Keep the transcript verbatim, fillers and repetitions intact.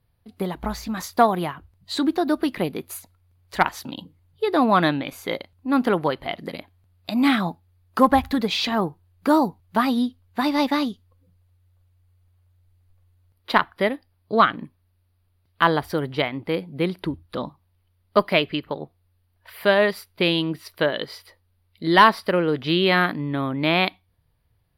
della prossima storia, subito dopo i credits. Trust me, you don't wanna miss it. Non te lo vuoi perdere. And now, go back to the show. Go, vai, vai, vai, vai. Chapter one. Alla sorgente del tutto. Ok, people. First things first. L'astrologia non è